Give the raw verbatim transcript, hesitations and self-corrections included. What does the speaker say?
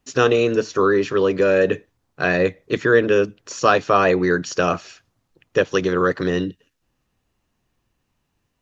stunning. The story is really good. Uh, if you're into sci-fi weird stuff, definitely give it a recommend.